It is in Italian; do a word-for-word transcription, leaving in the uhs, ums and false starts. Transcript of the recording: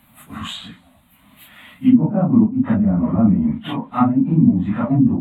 Forse. Il vocabolo italiano lamento ha in musica un